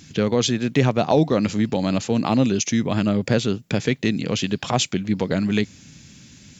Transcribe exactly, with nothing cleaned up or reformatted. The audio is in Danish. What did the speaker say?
Det var godt at sige, det, det har været afgørende for Viborg, man har fået en anderledes type, og han har jo passet perfekt ind i også i det presspil, Viborg gerne vil lægge.